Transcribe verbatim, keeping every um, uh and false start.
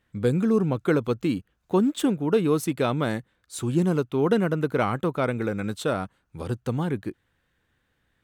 பெங்களூர் மக்கள பத்தி கொஞ்சம் கூட யோசிக்காம சுயநலத்தோட நடந்துக்கற ஆட்டோகாரங்கள நெனச்சா வருத்தமா இருக்கு.